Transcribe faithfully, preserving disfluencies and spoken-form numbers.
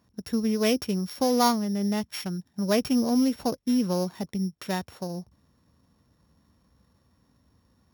To be waiting so long in inaction, and waiting only for evil, had been dreadful.